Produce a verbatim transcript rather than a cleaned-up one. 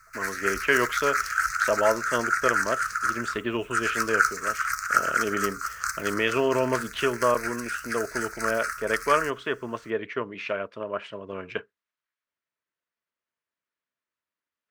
yapmamız gerekiyor. Yoksa mesela bazı tanıdıklarım var. yirmi sekiz otuz yaşında yapıyorlar. Ee, ne bileyim hani mezun olur olmaz iki yıl daha bunun üstünde okul okumaya gerek var mı? Yoksa yapılması gerekiyor mu iş hayatına başlamadan önce?